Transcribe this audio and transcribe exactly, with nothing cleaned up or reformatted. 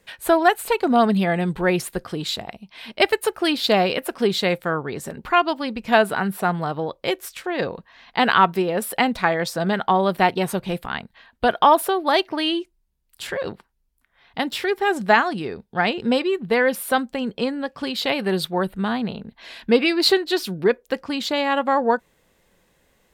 So let's take a moment here and embrace the cliche. If it's a cliche, it's a cliche for a reason, probably because on some level it's true and obvious and tiresome and all of that. Yes, okay, fine, but also likely true. And truth has value, right? Maybe there is something in the cliche that is worth mining. Maybe we shouldn't just rip the cliche out of our work